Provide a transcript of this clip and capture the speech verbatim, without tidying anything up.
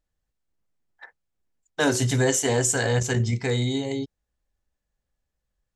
Não, se tivesse essa, essa dica aí, aí